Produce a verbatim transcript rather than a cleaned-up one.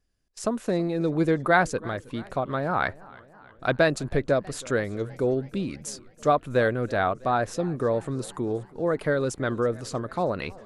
Something in the withered grass at my feet caught my eye. I bent and picked up a string of gold beads, dropped there no doubt by some girl from the school or a careless member of the summer colony.